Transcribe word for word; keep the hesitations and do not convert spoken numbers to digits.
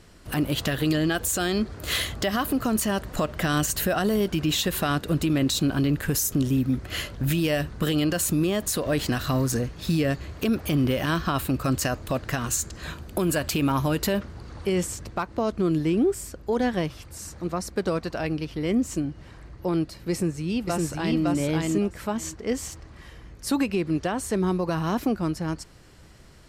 Ein echter Ringelnatz sein? Der Hafenkonzert-Podcast für alle, die die Schifffahrt und die Menschen an den Küsten lieben. Wir bringen das Meer zu euch nach Hause, hier im N D R Hafenkonzert-Podcast. Unser Thema heute: Ist Backbord nun links oder rechts? Und was bedeutet eigentlich Lenzen? Und wissen Sie, was, wissen Sie, ein, was ein Nelsenquast ist? Zugegeben, das im Hamburger Hafenkonzert.